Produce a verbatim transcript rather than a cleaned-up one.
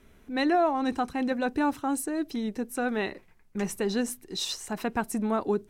Mais là, on est en train de développer en français, puis tout ça, mais, mais c'était juste... Ça fait partie de moi au,